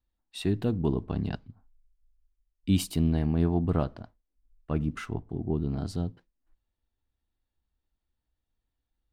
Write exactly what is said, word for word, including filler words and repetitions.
Все и так было понятно. Истинная моего брата, погибшего полгода назад,